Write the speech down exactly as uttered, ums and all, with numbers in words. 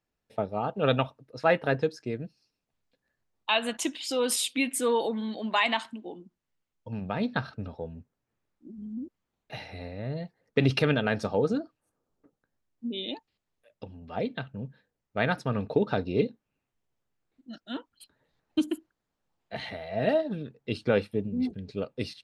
verraten oder noch zwei, drei Tipps geben? Also der Tipp so, es spielt so um, um Weihnachten rum. Um Weihnachten rum. Mhm. Hä? Bin ich Kevin allein zu Hause? Nee. Um Weihnachten rum? Weihnachtsmann und Co. K G? Mhm. Hä? Ich glaube, ich bin, ich bin, glaub, ich